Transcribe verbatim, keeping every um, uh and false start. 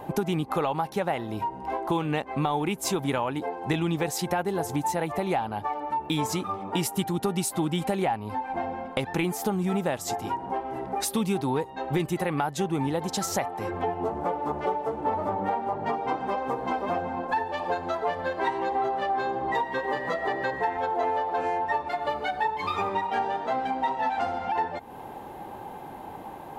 racconto di Niccolò Machiavelli con Maurizio Viroli dell'Università della Svizzera Italiana, I S I, Istituto di Studi Italiani, e Princeton University. Studio due, ventitré maggio duemiladiciassette.